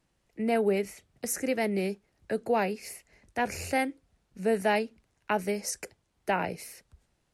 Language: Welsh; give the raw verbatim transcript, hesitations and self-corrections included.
newydd ysgrifennu y gwaith Darllen, Fyddai, Addysg, Daeth.